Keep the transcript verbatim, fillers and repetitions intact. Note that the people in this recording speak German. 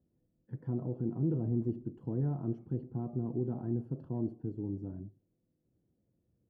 Er kann auch in anderer Hinsicht Betreuer, Ansprechpartner oder eine Vertrauensperson sein.